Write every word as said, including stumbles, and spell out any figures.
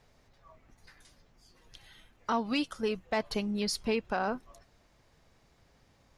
A weekly betting newspaper.